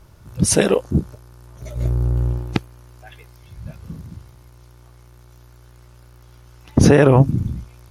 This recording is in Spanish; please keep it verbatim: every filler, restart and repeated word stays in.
Cero. Cero.